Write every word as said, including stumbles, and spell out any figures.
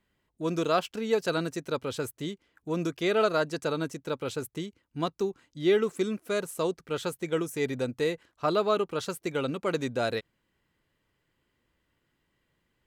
ಒಂದು ರಾಷ್ಟ್ರೀಯ ಚಲನಚಿತ್ರ ಪ್ರಶಸ್ತಿ, ಒಂದು ಕೇರಳ ರಾಜ್ಯ ಚಲನಚಿತ್ರ ಪ್ರಶಸ್ತಿ ಮತ್ತು ಏಳು ಫಿಲ್ಮ್ಫೇರ್ ಸೌತ್ ಪ್ರಶಸ್ತಿಗಳು ಸೇರಿದಂತೆ ಹಲವಾರು ಪ್ರಶಸ್ತಿಗಳನ್ನು ಪಡೆದಿದ್ದಾರೆ.